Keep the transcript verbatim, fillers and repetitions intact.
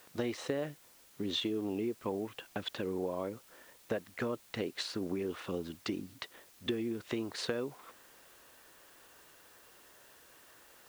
They say, resumed Leopold after a while, that God takes the will for the deed. Do you think so?